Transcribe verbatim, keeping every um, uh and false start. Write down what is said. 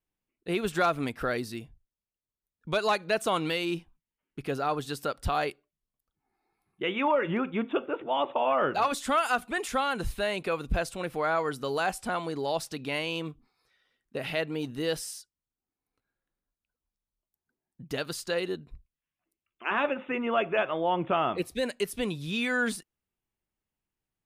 He was driving me crazy. But, like, that's on me because I was just uptight. Yeah, you were. You you took this loss hard. I was trying. I've been trying to think over the past twenty-four hours. The last time we lost a game that had me this devastated. I haven't seen you like that in a long time. It's been it's been years.